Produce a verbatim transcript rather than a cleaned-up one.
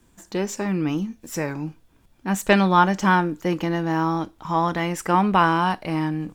disowned me. So I spent a lot of time thinking about holidays gone by and